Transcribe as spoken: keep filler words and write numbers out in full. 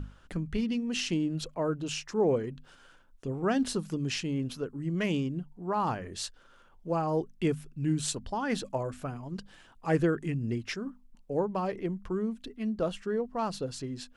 competing machines are destroyed, the rents of the machines that remain rise, while if new supplies are found, either in nature or by improved industrial processes,